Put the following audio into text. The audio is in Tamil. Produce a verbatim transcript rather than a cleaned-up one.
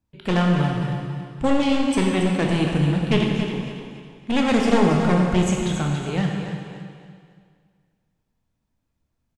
பொன்னியின் செல்வன் கதையை இப்போ நம்ம கேட்டுக்கிட்டு இளவரசரும் ஒரு அக்காவும் பேசிக்கிட்டு இருக்காங்க இல்லையா?